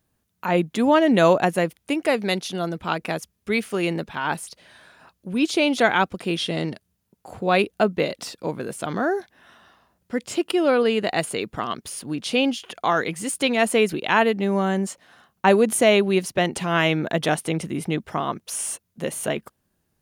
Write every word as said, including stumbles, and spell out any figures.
I do want to note, as I think I've mentioned on the podcast briefly in the past, we changed our application quite a bit over the summer, particularly the essay prompts. We changed our existing essays. We added new ones. I would say we have spent time adjusting to these new prompts this cycle.